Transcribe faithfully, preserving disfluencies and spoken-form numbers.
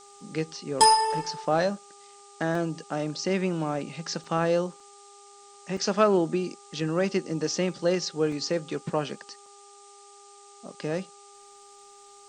get your hex file, and I'm saving my hex file. Hex file will be generated in the same place where you saved your project. Okay,